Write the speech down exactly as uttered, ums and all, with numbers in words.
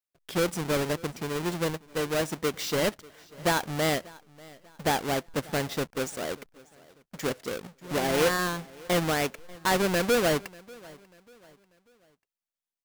kids and growing up in teenagers, when there was a big shift, that meant that, like, the friendship was, like, drifting, right? Yeah. And, like, I remember, like,